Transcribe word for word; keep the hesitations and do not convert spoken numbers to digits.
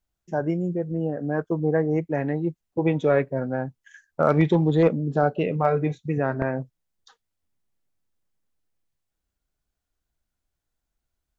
शादी नहीं करनी है, मैं तो, मेरा यही प्लान है कि खूब एंजॉय करना है। अभी तो मुझे जाके मालदीव्स भी जाना है।